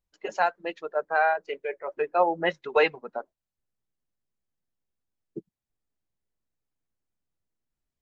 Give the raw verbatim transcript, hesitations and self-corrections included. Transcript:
उसके साथ मैच होता था चैंपियन ट्रॉफी का, वो मैच दुबई में होता था।